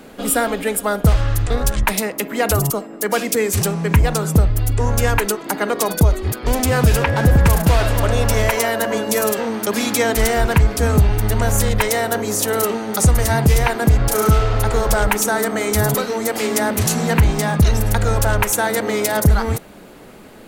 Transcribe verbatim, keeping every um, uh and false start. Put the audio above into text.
Beside me drinks man top. Mm, if we don't go, my body pays, you know, baby I don't stop. Ooh, me I me know, I cannot comport. Ooh, me I me know, I never comport. Money there, yeah, and I mean yo. The wee girl there, and I mean pill. They must say there, and I mean stroll. I saw me hard there, and I mean pill. I go by Messiah, me ya, me go ya, me ya, me chi ya, me ya. I go by Messiah, me ya, me go.